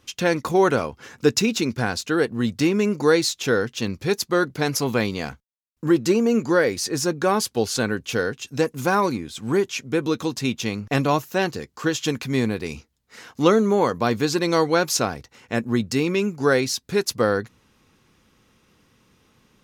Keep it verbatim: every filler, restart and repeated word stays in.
Tancordo, the teaching pastor at Redeeming Grace Church in Pittsburgh, Pennsylvania. Redeeming Grace is a gospel-centered church that values rich biblical teaching and authentic Christian community. Learn more by visiting our website at redeeming grace pittsburgh